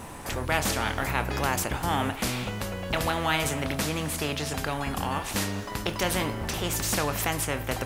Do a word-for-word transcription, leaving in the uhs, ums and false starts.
to a restaurant or have a glass at home. And when wine is in the beginning stages of going off, it doesn't taste so offensive that the